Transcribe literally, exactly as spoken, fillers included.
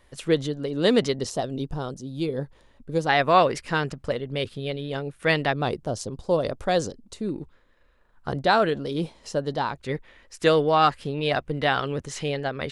It's rigidly limited to seventy pounds a year, because I have always contemplated making any young friend I might thus employ a present, too. Undoubtedly, said the doctor, still walking me up and down with his hand on my